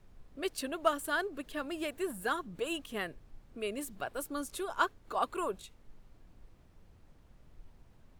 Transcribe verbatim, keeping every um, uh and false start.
مےٚ چھنہٕ باسان بہٕ كھیمہٕ ییتہِ زانٛہہ بیٚیہ كھٮ۪ن۔ میٲنس بتس منٛز چھ اکھ کاکروچ۔